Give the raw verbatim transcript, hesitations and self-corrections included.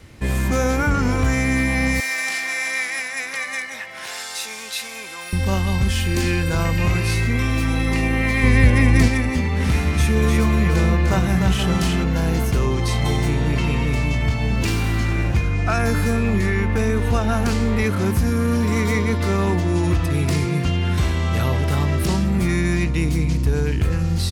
分离，轻轻拥抱是那么近，却用了半生来走近。爱恨与悲欢，离合自一个屋顶，要当风雨里的人心。